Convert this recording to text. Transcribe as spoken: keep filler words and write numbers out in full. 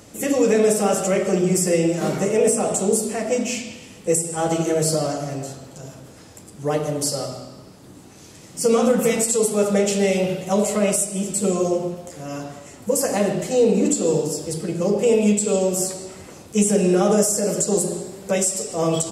Fiddle with M S R is directly using uh, the M S R tools package. There's R D M S R and uh, Write M S R. Some other advanced tools worth mentioning: Ltrace, ETHTool. Uh, I've also added P M U Tools. It's pretty cool. P M U Tools is another set of tools based on